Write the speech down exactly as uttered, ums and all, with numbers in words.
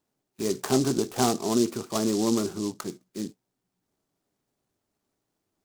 He had come to the town only to find a woman who could in,